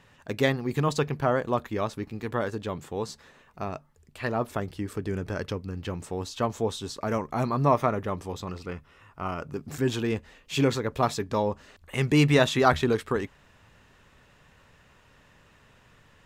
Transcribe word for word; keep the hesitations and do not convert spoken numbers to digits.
Again, we can also compare it, lucky us, we can compare it to Jump Force. Uh, Caleb, thank you for doing a better job than Jump Force. Jump Force just, I don't, I'm, I'm not a fan of Jump Force, honestly. Uh, the, visually, she looks like a plastic doll. In B B S, she actually looks pretty